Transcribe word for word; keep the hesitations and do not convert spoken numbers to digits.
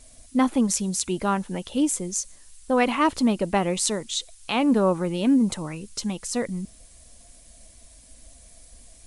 Nothing seems to be gone from the cases, though I'd have to make a better search and go over the inventory to make certain.